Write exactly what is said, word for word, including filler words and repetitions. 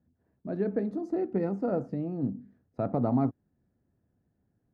Mas de repente, não sei, pensa assim, sabe, para dar uma